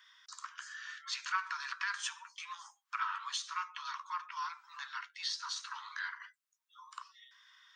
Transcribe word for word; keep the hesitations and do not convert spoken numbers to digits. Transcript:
Si tratta del terzo e ultimo brano estratto dal quarto album dell'artista Stronger.